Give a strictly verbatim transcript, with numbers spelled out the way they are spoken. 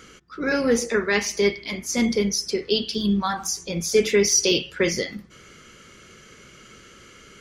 Crew was arrested and sentenced to eighteen months in Citrus State Prison.